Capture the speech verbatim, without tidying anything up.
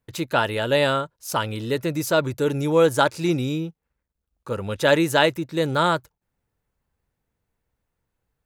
हीं कार्यालयां सांगिल्ल्या त्या दिसांभीतर निवळ जातलीं न्ही? कर्मचारी जाय तितले नात.